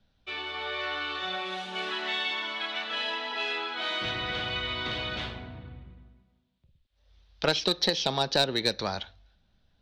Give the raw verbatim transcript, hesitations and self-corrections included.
પ્રસ્તુત છે સમાચાર વિગતવાર.